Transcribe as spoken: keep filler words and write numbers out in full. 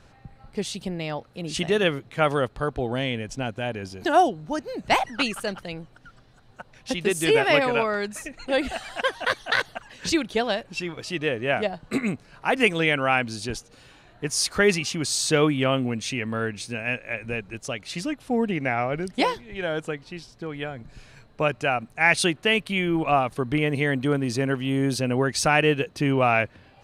because she can nail anything. She did a cover of Purple Rain. It's not that, is it? No, wouldn't that be something? She At did the do that. C M A Awards. She would kill it. She she did, yeah. Yeah. I think LeAnn Rimes is just, it's crazy. She was so young when she emerged uh, uh, that it's like she's like forty now, and it's yeah. like, you know, it's like she's still young. But um, Ashley, thank you uh, for being here and doing these interviews, and we're excited to. Uh,